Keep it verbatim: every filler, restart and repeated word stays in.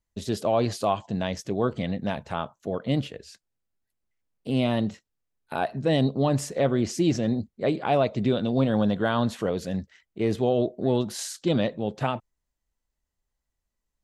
It's just always soft and nice to work in in that top four inches. And uh, then once every season, I, I like to do it in the winter when the ground's frozen, is we'll, we'll skim it, we'll top